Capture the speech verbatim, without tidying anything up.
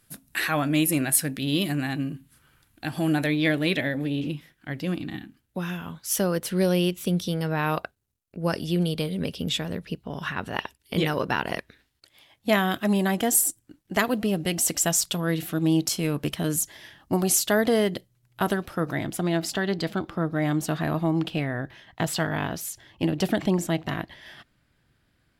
how amazing this would be. And then a whole nother year later, we are doing it. Wow. So it's really thinking about what you needed and making sure other people have that and yeah. know about it. Yeah. I mean, I guess that would be a big success story for me too, because when we started other programs, I mean, I've started different programs, Ohio Home Care, S R S, you know, different things like that.